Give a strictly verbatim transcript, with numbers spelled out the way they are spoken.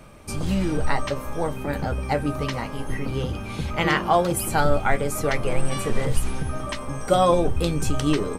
you at the forefront of everything that you create. And I always tell artists who are getting into this, go into you.